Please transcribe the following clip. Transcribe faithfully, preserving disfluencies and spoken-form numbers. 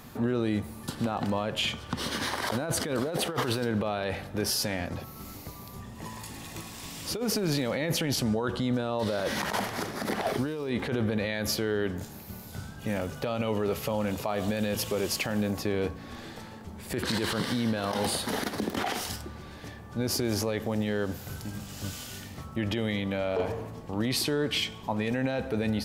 really not much. And that's gonna, that's represented by this sand. So this is, you know, answering some work email that really could have been answered, you know, done over the phone in five minutes, but it's turned into fifty different emails. And this is like when you're you're doing uh, research on the internet, but then you